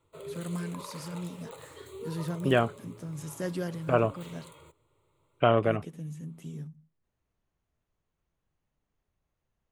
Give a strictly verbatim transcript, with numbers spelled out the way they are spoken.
su hermano, yo soy su amiga, yo soy su amigo, Ya, entonces te ayudarían a claro, recordar. claro, Creo claro. que tiene sentido.